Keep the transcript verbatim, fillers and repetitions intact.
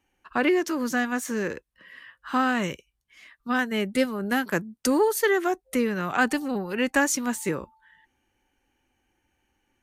ありがとうございます。はい。まあね、でもなんかどうすればっていうのは、あ、でもレターしますよ。